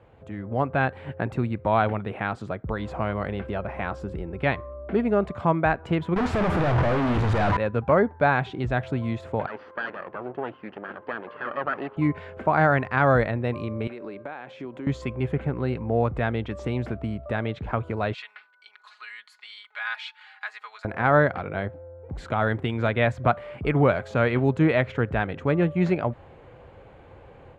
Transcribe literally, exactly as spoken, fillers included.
do want that until you buy one of the houses like Breeze Home or any of the other houses in the game. Moving on to combat tips, we're going to start off with our bow users out there. The bow bash is actually used for a stagger. It doesn't do a huge amount of damage. However, if you fire an arrow and then immediately bash, you'll do significantly more damage. It seems that the damage calculation includes the bash as if it was an arrow. I don't know, Skyrim things, I guess, but it works. So it will do extra damage. When you're using a